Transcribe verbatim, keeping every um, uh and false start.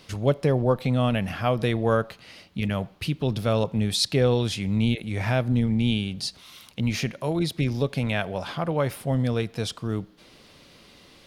what they're working on and how they work. You know, people develop new skills, you need, you have new needs, and you should always be looking at, well, how do I formulate this group